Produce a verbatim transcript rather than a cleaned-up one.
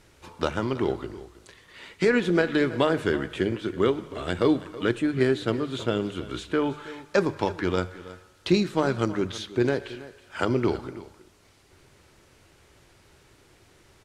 the Hammond organ. Here is a medley of my favourite tunes that will, I hope, let you hear some of the sounds of the still ever-popular T five hundred Spinet Hammond organ.